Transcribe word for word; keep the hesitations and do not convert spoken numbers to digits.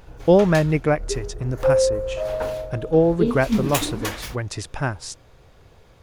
All men neglect it in the passage, and all regret the loss of it when 'tis past.